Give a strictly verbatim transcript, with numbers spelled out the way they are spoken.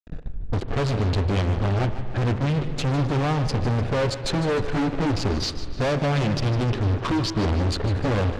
as president of the Empire, had agreed to use the lancers in the first two or three pieces, thereby intending to increase the honours conferred.